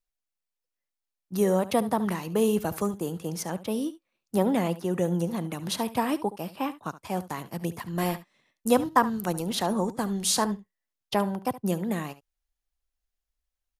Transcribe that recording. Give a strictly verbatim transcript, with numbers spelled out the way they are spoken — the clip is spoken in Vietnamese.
Dựa trên tâm đại bi và phương tiện thiện sở trí, nhẫn nại chịu đựng những hành động sai trái của kẻ khác hoặc theo tạng Abhidhamma, nhóm tâm và những sở hữu tâm sanh trong cách nhẫn nại.